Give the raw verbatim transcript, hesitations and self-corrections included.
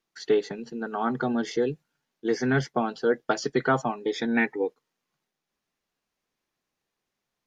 stations in the non-commercial, listener-sponsored Pacifica Foundation network.